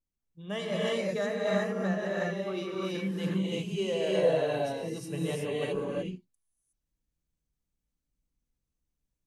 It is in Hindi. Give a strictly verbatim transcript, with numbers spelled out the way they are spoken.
नहीं नहीं क्या है यार, मैंने कोई फिल्म देखी देखी है स्किज़ोफ्रेनिया के ऊपर।